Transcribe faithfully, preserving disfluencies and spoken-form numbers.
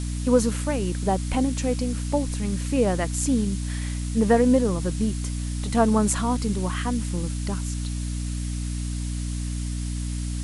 He was afraid, with that penetrating, faltering fear that seemed, in the very middle of a beat, to turn one's heart into a handful of dust.